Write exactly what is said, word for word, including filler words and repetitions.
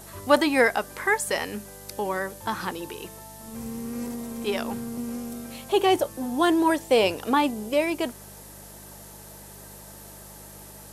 whether you're a person or a honeybee. Ew. Hey guys, one more thing. My very good